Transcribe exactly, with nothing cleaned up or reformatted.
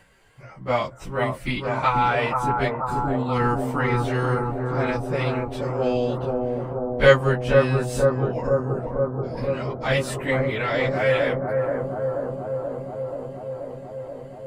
about three feet high. It's a big cooler, freezer kind of thing to hold beverages or, you know, ice cream. You know, I, I, I